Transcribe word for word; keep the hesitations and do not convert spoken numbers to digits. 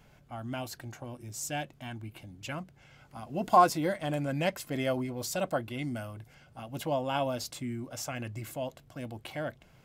our mouse control is set and we can jump. Uh, we'll pause here, and in the next video we will set up our game mode, uh, which will allow us to assign a default playable character.